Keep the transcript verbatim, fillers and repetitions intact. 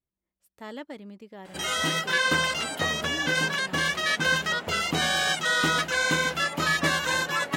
സ്ഥലപരിമിതി കാരണം